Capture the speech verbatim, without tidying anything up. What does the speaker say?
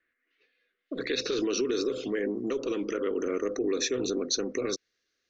Aquestes mesures de foment no poden preveure repoblacions amb exemplars